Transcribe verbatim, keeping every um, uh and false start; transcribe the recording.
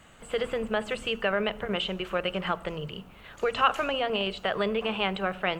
Citizens must receive government permission before they can help the needy. We're taught from a young age that lending a hand to our friends